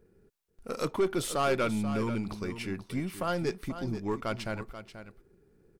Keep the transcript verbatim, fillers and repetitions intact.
A quick aside on nomenclature, do you find that people who work on China